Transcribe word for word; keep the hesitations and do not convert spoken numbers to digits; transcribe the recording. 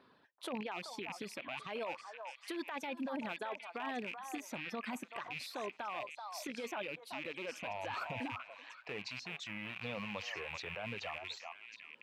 重要性是什么？还有就是大家一定都很想知道 Brian 是什么时候开始感受到世界上有菊的这个存在？哦、对，其实菊没有那么玄，简单的讲就是